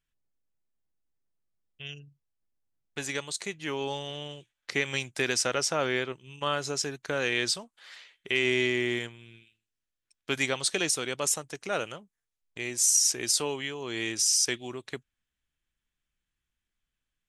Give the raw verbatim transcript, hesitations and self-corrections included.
Mm, Pues digamos que yo, que me interesara saber más acerca de eso, em, pues digamos que la historia es bastante clara, ¿no? Es, es obvio, es seguro que